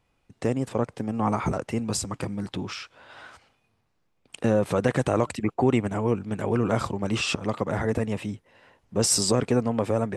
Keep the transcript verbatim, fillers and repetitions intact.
التاني اتفرجت منه على حلقتين بس ما كملتوش. آه، فده كانت علاقتي بالكوري من اول من اوله لاخره، ماليش علاقه باي حاجه تانية فيه. بس الظاهر كده ان هم فعلا